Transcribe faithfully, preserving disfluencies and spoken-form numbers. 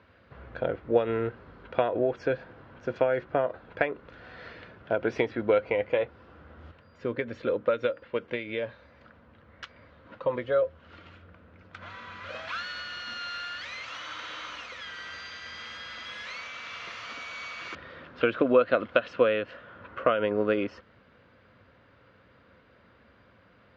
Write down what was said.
kind of one part water to five part paint, uh, but it seems to be working okay. So we'll give this a little buzz up with the uh, combi drill. So I'm just going to work out the best way of priming all these.